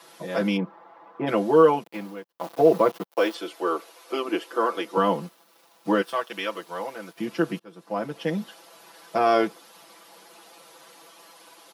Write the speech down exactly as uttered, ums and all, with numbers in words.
Yeah. I mean, in a world in which a whole bunch of places where food is currently grown, where it's not going to be able to grow in the future because of climate change, uh,